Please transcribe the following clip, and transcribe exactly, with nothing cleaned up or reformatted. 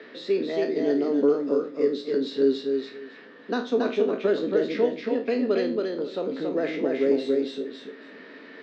seen that in a number of instances, not so much in the presidential campaign, but in, but in some congressional races.